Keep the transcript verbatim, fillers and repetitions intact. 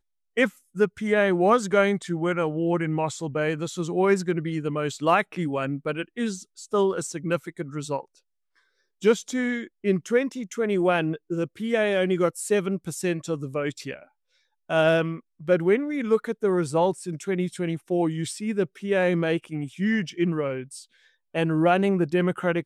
if the P A was going to win an award in Mossel Bay, this was always going to be the most likely one, but it is still a significant result. Just to, in twenty twenty-one, the P A only got seven percent of the vote here. Um, but when we look at the results in twenty twenty-four, you see the P A making huge inroads and running the Democratic